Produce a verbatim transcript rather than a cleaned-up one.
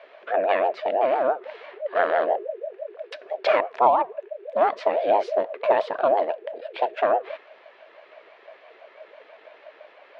continue. The tap board, right, so here's the cursor on the picture.